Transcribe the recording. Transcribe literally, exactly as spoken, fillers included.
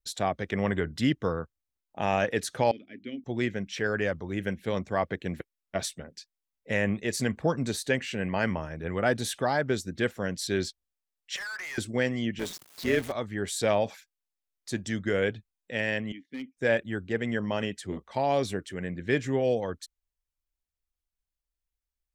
this topic and want to go deeper. Uh, it's called, I Don't Believe in Charity, I Believe in Philanthropic Investment. And it's an important distinction in my mind. And what I describe as the difference is charity is when you just give of yourself to do good. And you think that you're giving your money to a cause or to an individual or to